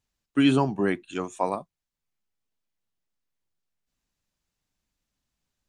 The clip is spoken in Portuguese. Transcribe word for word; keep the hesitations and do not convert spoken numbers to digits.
Prison Break, já ouviu falar?